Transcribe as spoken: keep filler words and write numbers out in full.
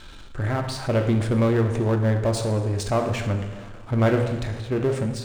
Perhaps, had I been familiar with the ordinary bustle of the establishment, I might have detected a difference.